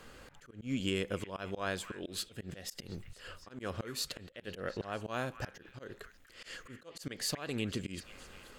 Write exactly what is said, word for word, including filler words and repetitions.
to a new year of Livewire's rules of investing. I'm your host and editor at Livewire, Patrick Poke. We've got some exciting interviews